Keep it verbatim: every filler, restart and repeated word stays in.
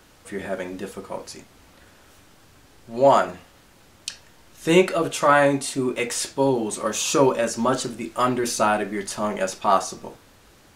if you're having difficulty. One, think of trying to expose or show as much of the underside of your tongue as possible.